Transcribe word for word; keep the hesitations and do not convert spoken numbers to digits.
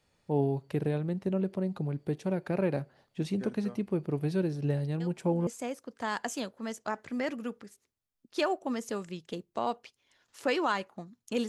o que realmente no le ponen como el pecho a la carrera. Yo siento que ese ¿cierto? tipo de profesores le dañan Eu mucho a uno. comecei a escutar, assim, eu comecei, o primeiro grupo que eu comecei a ouvir K-pop foi o iKON. Eles